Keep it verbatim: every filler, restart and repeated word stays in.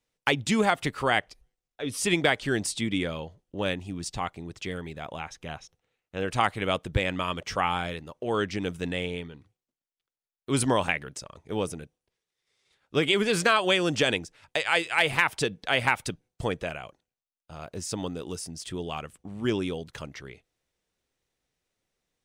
I do have to correct. I was sitting back here in studio when he was talking with Jeremy, that last guest, and they're talking about the band Mama Tried and the origin of the name, and it was a Merle Haggard song. It wasn't a like it was. It's not Waylon Jennings. I, I I have to I have to point that out uh, as someone that listens to a lot of really old country.